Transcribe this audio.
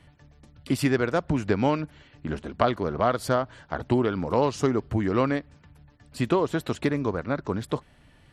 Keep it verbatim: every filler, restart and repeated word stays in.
Y si de verdad Puigdemont y los del palco del Barça, Artur el Moroso y los Puyolones, si todos estos quieren gobernar con estos